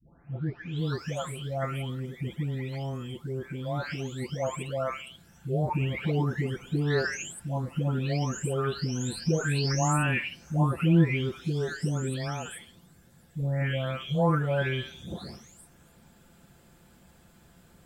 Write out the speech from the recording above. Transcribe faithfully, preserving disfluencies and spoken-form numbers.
I just really thought that yeah, I wanted me to continue on with this. And last week we talked about walking according to the Spirit on the twenty-one service and setting your mind on the things of the Spirit sending out. And uh, part of that is